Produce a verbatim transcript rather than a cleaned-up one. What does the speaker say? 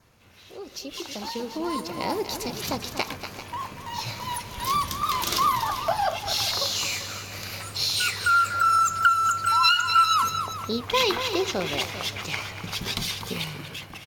お、ちびちゃんすごいじゃん。来た来た来た。痛いってそれ。